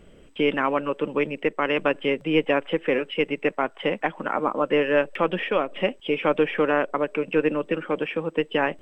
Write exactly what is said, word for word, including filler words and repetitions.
যে না আবার নতুন বই নিতে পারে বা যে দিয়ে যাচ্ছে ফেরত সে দিতে পারছে। এখন আমাদের সদস্য আছে, সেই সদস্যরা আবার কেউ যদি নতুন সদস্য হতে চায়